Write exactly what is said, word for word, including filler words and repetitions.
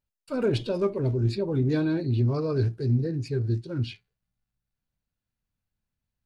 Fue arrestado por la policía boliviana y llevado a dependencias de tránsito.